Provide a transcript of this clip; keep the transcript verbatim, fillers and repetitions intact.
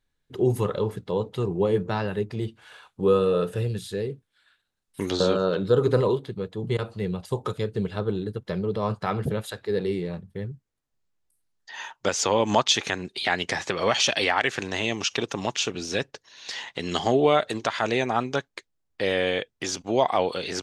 اوفر قوي في التوتر، وواقف بقى على رجلي، وفاهم ازاي. بالظبط. فلدرجه ان انا قلت ما تقوم يا ابني، ما تفكك يا ابني من الهبل اللي انت بتعمله ده، وانت عامل في نفسك كده ليه يعني، فاهم. بس هو الماتش كان يعني كانت هتبقى وحشه، اي عارف ان هي مشكله الماتش بالذات، ان هو انت حاليا عندك آه، اسبوع او